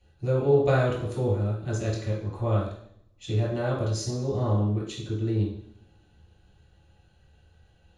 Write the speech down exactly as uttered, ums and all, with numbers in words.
Though all bowed before her, as etiquette required, she had now but a single arm on which she could lean.